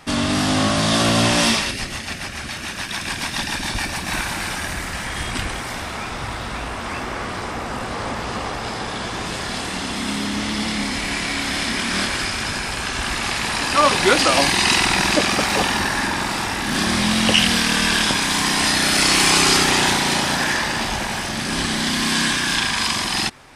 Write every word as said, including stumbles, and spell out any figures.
Good though.